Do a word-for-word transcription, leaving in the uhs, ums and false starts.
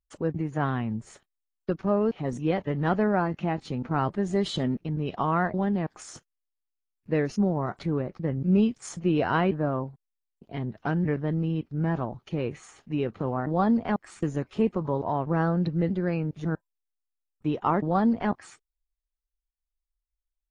with designs. The Polo has yet another eye-catching proposition in the R one X. There's more to it than meets the eye though, and under the neat metal case the Polo R one X is a capable all-round mid-ranger. The R one X